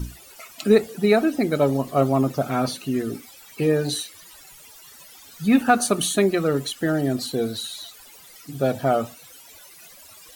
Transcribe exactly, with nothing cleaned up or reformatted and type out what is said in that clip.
The the other thing that I, w- I wanted to ask you is, you've had some singular experiences that have